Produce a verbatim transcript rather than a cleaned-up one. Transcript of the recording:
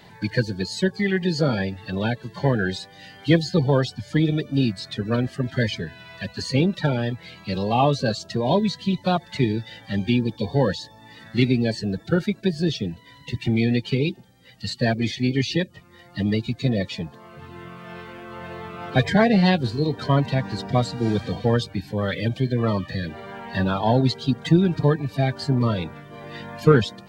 because of its circular design and lack of corners, gives the horse the freedom it needs to run from pressure. At the same time, it allows us to always keep up to and be with the horse, leaving us in the perfect position to communicate, establish leadership, and make a connection. I try to have as little contact as possible with the horse before I enter the round pen, and I always keep two important facts in mind. First,